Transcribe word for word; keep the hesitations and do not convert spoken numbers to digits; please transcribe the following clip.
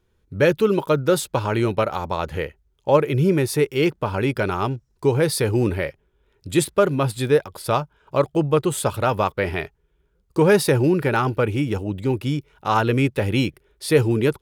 बैतुल मुक़द्दस पहाड़ियों पर आबाद है और इन्हीं में से एक पहाड़ी का नाम कोह सेहून है, जिस पर मस्जिद अक़सा और क़ुब्बतुस सख़रा वाक़िअ हैं। कोह सेहून के नाम पर ही यहूदियों की आलमी तहरीक सेहूनियत